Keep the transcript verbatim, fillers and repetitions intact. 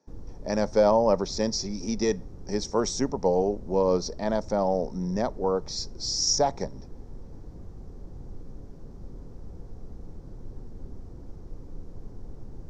N F L ever since. He, he did his first Super Bowl was N F L Network's second.